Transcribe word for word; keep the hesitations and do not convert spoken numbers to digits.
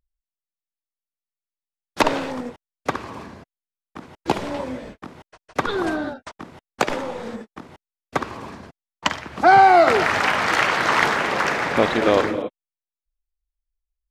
Not enough.